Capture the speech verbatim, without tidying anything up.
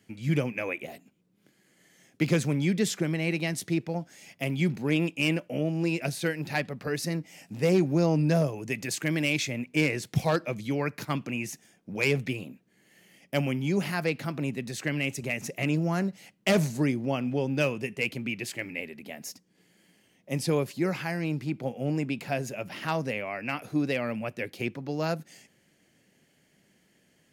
You don't know it yet. Because when you discriminate against people and you bring in only a certain type of person, they will know that discrimination is part of your company's way of being. And when you have a company that discriminates against anyone, everyone will know that they can be discriminated against. And so if you're hiring people only because of how they are, not who they are and what they're capable of,